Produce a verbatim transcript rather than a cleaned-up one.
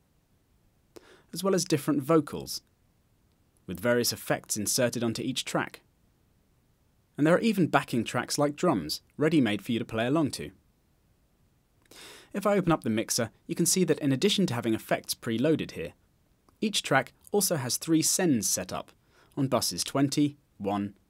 as well as different vocals, with various effects inserted onto each track. And there are even backing tracks like drums, ready-made for you to play along to. If I open up the mixer, you can see that in addition to having effects preloaded here, each track also has three sends set up on buses twenty, one